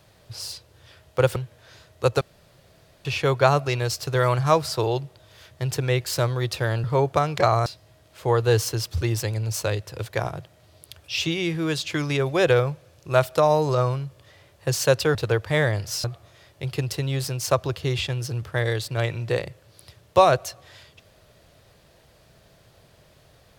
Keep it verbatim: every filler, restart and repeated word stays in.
But if let them to show godliness to their own household and to make some return hope on God, for this is pleasing in the sight of God. She who is truly a widow, left all alone, has set her to their parents and continues in supplications and prayers night and day. But